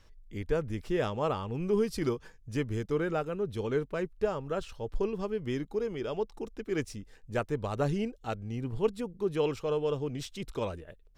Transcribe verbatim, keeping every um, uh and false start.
এটা দেখে আমার আনন্দ হয়েছিল যে ভেতরে লাগানো জলের পাইপটা আমরা সফলভাবে বের করে মেরামত করতে পেরেছি, যাতে বাধাহীন আর নির্ভরযোগ্য জল সরবরাহ নিশ্চিত করা যায়।